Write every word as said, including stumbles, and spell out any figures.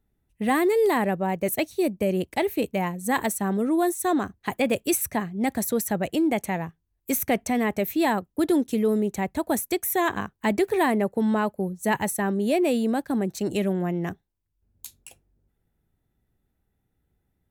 Ranar Laraba da tsakiyar dare ƙarfe ɗaya za a samu ruwan sama haɗe da iska na kaso saba'in da tara. Iskar tana tafiya gudun kilomita takwas duk sa'a. A duk ranakun mako za a samu yanayi makamancin irin wannan.